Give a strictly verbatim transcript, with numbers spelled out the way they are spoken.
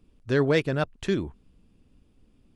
They're waking up too.